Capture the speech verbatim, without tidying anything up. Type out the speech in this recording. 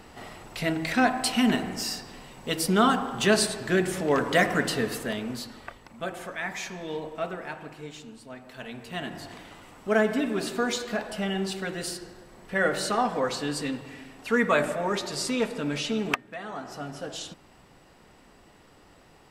can cut tenons. It's not just good for decorative things, but for actual other applications like cutting tenons. What I did was first cut tenons for this pair of sawhorses in three by fours to see if the machine would balance on such